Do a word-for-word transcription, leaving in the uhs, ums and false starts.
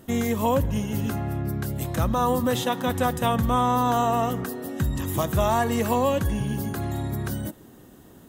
Ni hodi, ni kama umeshakata tamaa, tafadhali hodi.